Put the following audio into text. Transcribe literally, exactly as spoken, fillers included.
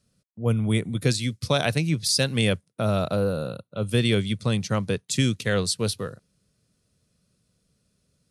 when we because you play. I think you sent me a a a video of you playing trumpet to Careless Whisper.